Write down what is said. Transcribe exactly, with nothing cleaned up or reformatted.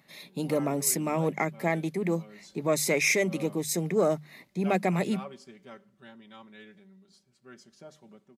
hingga mangsa maut akan dituduh di bawah Seksyen tiga kosong dua di Mahkamah I B.